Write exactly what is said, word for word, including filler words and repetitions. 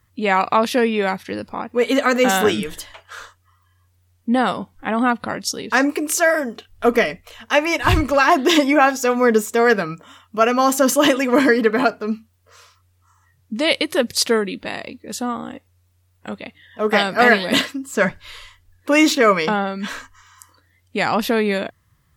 Yeah, I'll show you after the pod. Wait, are they um, sleeved? No, I don't have card sleeves. I'm concerned. Okay. I mean, I'm glad that you have somewhere to store them, but I'm also slightly worried about them. They, it's a sturdy bag. It's not like... Okay. Okay, um, anyway. Right. Sorry. Please show me. Um, yeah, I'll show you